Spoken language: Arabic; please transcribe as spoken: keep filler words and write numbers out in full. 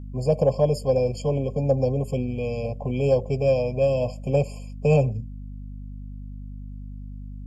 مذاكرة خالص ولا الشغل اللي كنا بنعمله في الكلية وكده، ده اختلاف تاني.